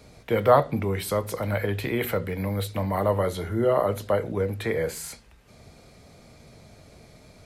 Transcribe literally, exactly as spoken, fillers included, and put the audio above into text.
Der Datendurchsatz einer L T E-Verbindung ist normalerweise höher als bei U M T S.